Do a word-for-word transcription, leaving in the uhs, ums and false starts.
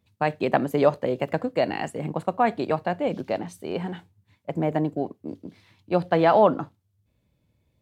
kaikkia tämmöisiä johtajia, ketkä kykenee siihen, koska kaikki johtajat ei kykene siihen. Että meitä niin kuin johtajia on